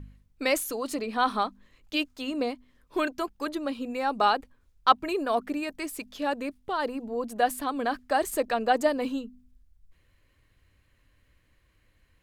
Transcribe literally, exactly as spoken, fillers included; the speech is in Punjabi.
ਮੈਂ ਸੋਚ ਰਿਹਾ ਹਾਂ ਕੀ ਕੀ ਮੈਂ ਹੁਣ ਤੋਂ ਕੁੱਝ ਮਹੀਨਿਆਂ ਬਾਅਦ ਆਪਣੀ ਨੌਕਰੀ ਅਤੇ ਸਿੱਖਿਆ ਦੇ ਭਾਰੀ ਬੋਝ ਦਾ ਸਾਹਮਣਾ ਕਰ ਸਕਾਂਗਾ ਜਾਂ ਨਹੀਂ।